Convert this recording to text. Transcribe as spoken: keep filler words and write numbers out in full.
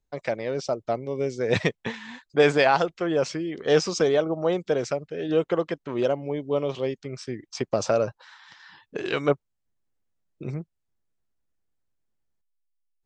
Blancanieves saltando desde, desde alto y así. Eso sería algo muy interesante. Yo creo que tuviera muy buenos ratings si, si pasara. Eh, Yo me, Ujú.